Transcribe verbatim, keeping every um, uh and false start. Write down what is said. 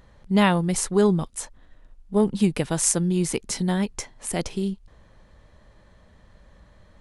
"Now, Miss Wilmot, won't you give us some music tonight?" said he.